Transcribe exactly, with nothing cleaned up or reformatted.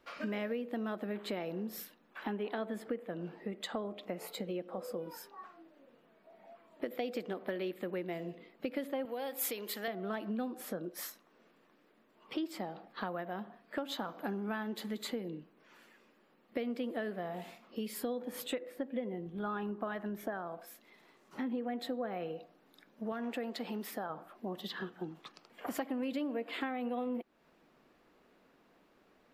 Mary, the mother of James, and the others with them who told this to the apostles. But they did not believe the women, because their words seemed to them like nonsense. Peter, however, got up and ran to the tomb. Bending over, he saw the strips of linen lying by themselves, and he went away, wondering to himself what had happened. The second reading, we're carrying on